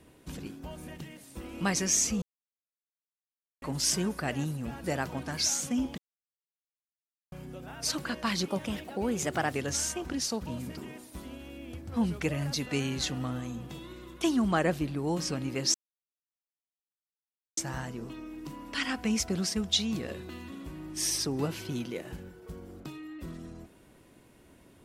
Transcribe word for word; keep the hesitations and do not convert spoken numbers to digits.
Mas assim, com seu carinho, poderá contar sempre. Sou capaz de qualquer coisa para vê-la sempre sorrindo. Um grande beijo, mãe. Tenha um maravilhoso aniversário. Parabéns pelo seu dia. Sua filha.